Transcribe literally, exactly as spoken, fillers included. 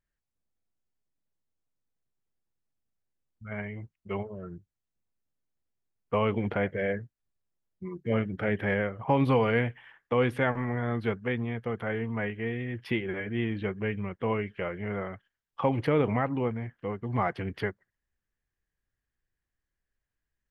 Đây, đúng rồi, tôi cũng thấy thế. Ừ, tôi cũng thấy thế. Hôm rồi ấy, tôi xem ờ, duyệt binh ấy, tôi thấy mấy cái chị đấy đi duyệt binh mà tôi kiểu như là không chớp được mắt luôn ấy, tôi cứ mở chừng chực.